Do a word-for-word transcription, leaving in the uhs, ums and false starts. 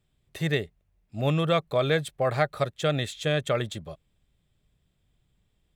ଥିରେ, ମୁନୁର କଲେଜ୍ ପଢ଼ା ଖର୍ଚ୍ଚ ନିଶ୍ଚୟ ଚଳିଯିବ ।